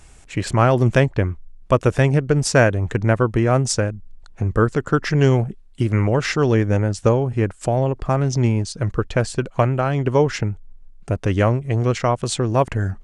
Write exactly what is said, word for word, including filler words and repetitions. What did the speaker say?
She smiled and thanked him, but the thing had been said and could never be unsaid, and Bertha Kircher knew, even more surely than as though he had fallen upon his knees and protested undying devotion, that the young English officer loved her.